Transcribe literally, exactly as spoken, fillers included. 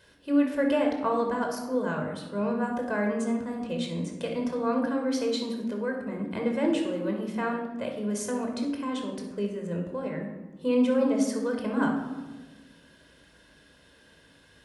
He would forget all about school hours, roam about the gardens and plantations, get into long conversations with the workmen, and eventually, when he found that he was somewhat too casual to please his employer, he enjoined us to look him up.